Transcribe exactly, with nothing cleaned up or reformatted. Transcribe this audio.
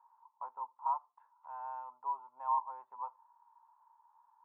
হয়তো first dose নেওয়া হয়েছে বা